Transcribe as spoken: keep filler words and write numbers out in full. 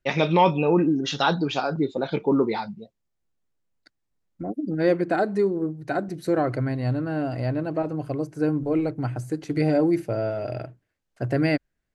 احنا بنقعد نقول مش هتعدي مش هتعدي، وفي الاخر كله بيعدي يعني. ما هي بتعدي وبتعدي بسرعة كمان. يعني انا يعني انا بعد ما خلصت زي ما بقول لك ما حسيتش بيها قوي ف فتمام.